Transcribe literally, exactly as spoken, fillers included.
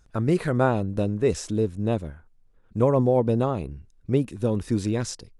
A meeker man than this lived never, nor a more benign, meek though enthusiastic.